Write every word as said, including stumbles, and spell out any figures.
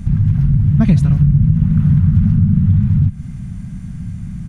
Ma che è sta roba?